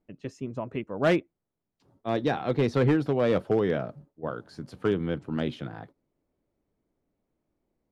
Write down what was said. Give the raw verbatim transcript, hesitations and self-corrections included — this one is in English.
It just seems on paper, right? Uh, yeah, okay, so here's the way a FOIA works. It's a Freedom of Information Act.